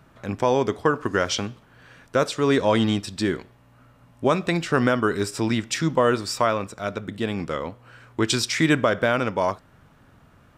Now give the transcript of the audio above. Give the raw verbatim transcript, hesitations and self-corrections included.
and follow the chord progression, that's really all you need to do. One thing to remember is to leave two bars of silence at the beginning though, which is treated by Band in a Box